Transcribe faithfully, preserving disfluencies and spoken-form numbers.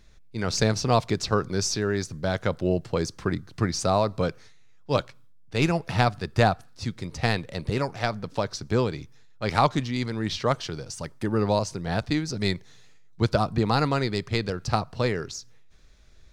you know, Samsonov gets hurt in this series. The backup Wool plays pretty pretty solid. But look, they don't have the depth to contend, and they don't have the flexibility. Like, how could you even restructure this? Like, get rid of Austin Matthews? I mean, without the amount of money they paid their top players,